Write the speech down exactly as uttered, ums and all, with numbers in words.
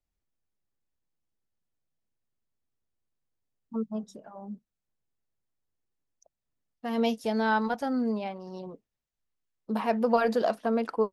فهماكي اه. فهماكي انا عامة يعني بحب برضو الافلام الكورية